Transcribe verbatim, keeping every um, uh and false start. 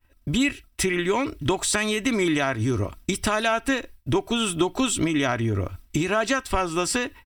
bir trilyon doksan yedi milyar euro. İthalatı dokuz yüz dokuz milyar euro. İhracat fazlası